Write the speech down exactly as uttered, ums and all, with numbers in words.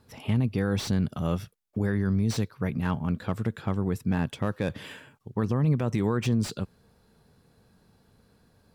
Hannah Garrison of Wear Your Music right now on Cover to Cover with Matt Tarka. We're learning about the origins of